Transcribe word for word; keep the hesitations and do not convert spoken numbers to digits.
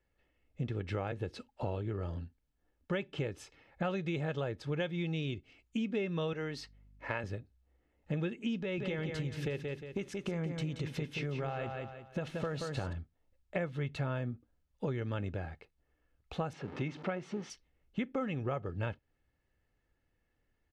into a drive that's all your own. Brake kits, L E D headlights, whatever you need, eBay Motors has it. And with eBay, eBay Guaranteed, guaranteed fit, fit, it's, it's guaranteed, guaranteed to fit, fit your ride, ride the, the first, first time, every time, or your money back. Plus, at these prices, you're burning rubber, not...